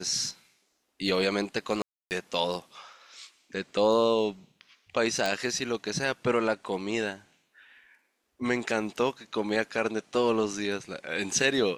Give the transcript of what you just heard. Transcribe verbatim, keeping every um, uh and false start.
y obviamente conocí de todo, de todo, paisajes y lo que sea, pero la comida. Me encantó que comía carne todos los días. la- En serio,